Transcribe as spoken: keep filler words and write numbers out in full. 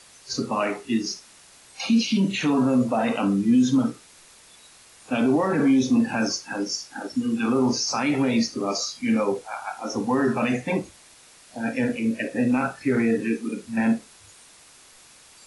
it's about is teaching children by amusement. Now, the word amusement has, has, has moved a little sideways to us, you know, uh, as a word, but I think uh, in, in, in that period it would have meant